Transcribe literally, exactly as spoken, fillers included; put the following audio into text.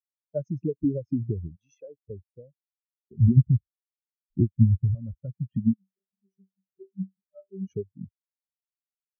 Rasizm lepiej, rasizm gorzej. Dzisiaj w Polsce większość jest finansowana w taki czy środki.